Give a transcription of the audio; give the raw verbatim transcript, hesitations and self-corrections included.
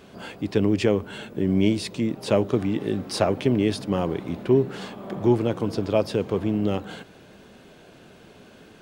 I ten udział miejski całkiem nie jest mały. I tu główna koncentracja powinna